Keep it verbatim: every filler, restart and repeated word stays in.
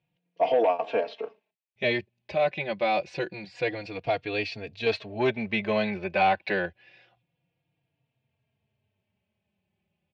a whole lot faster. Yeah, you're talking about certain segments of the population that just wouldn't be going to the doctor